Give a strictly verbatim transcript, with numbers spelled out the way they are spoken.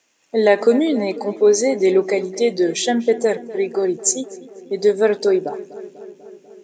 La commune est composée des localités de Šempeter pri Gorici et de Vrtojba.